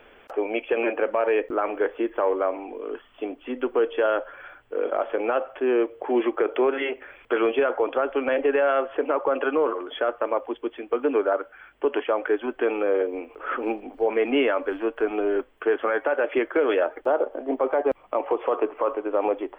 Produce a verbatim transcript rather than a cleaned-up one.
Un mic semn de întrebare l-am găsit sau l-am simțit după ce a, a semnat cu jucătorii prelungirea contractului înainte de a semna cu antrenorul. Și asta m-a pus puțin pe gânduri, dar totuși am crezut în, în omenie, am crezut în personalitatea fiecăruia. Dar, din păcate, am fost foarte, foarte dezamăgit.